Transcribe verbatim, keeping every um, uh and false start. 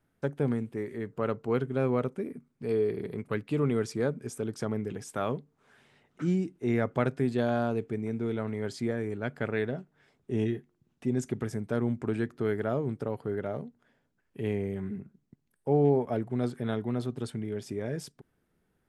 Exactamente, eh, para poder graduarte eh, en cualquier universidad está el examen del estado y eh, aparte ya dependiendo de la universidad y de la carrera, eh, tienes que presentar un proyecto de grado, un trabajo de grado em, o algunas, en algunas otras universidades.